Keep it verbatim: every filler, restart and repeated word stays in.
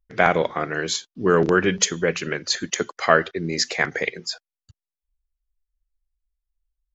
battle honours were awarded to regiments who took part in these campaigns.